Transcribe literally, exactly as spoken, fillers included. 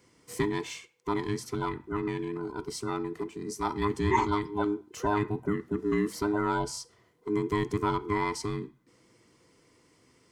Finnish than it is to like Romanian or other surrounding countries. That the idea that like one tribal group would move somewhere else and then they'd develop there, so